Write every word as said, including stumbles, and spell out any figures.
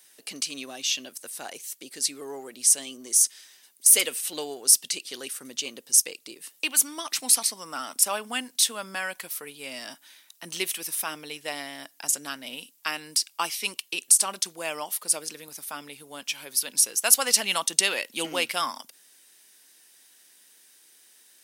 continuation of the faith, because you were already seeing this set of flaws, particularly from a gender perspective. It was much more subtle than that. So I went to America for a year and lived with a family there as a nanny. And I think it started to wear off because I was living with a family who weren't Jehovah's Witnesses. That's why they tell you not to do it. You'll mm. wake up.